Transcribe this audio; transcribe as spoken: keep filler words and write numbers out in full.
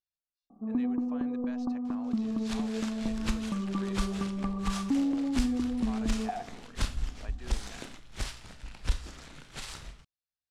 and they would find the best technology to solve it, and they'd really just create a whole new product category by doing that.